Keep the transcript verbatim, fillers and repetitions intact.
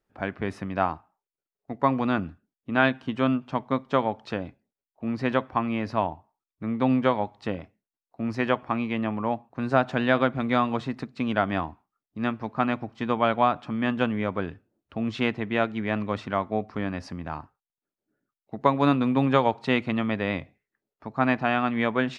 발표했습니다. 국방부는 이날 기존 적극적 억제, 공세적 방위에서 능동적 억제, 공세적 방위 개념으로 군사 전략을 변경한 것이 특징이라며 이는 북한의 국지 도발과 전면전 위협을 동시에 대비하기 위한 것이라고 부연했습니다. 국방부는 능동적 억제의 개념에 대해 북한의 다양한 위협을